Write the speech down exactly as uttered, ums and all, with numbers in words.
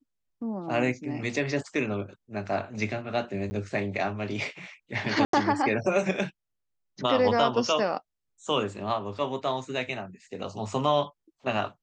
そうなあれ、んですね。めちゃくちゃ作るの、なんか、時間かかってめんどくさいんで、あんまりやめてほしいんですけど。まあ、ボタン、作る側と僕は、しては。そうですね。まあ、僕はボタンを押すだけなんですけど、もうその、なんか、